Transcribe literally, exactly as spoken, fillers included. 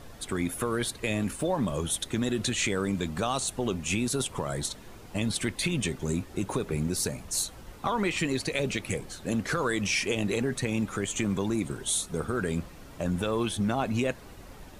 first and foremost committed to sharing the gospel of Jesus Christ and strategically equipping the saints. Our mission is to educate, encourage, and entertain Christian believers, the hurting, and those not yet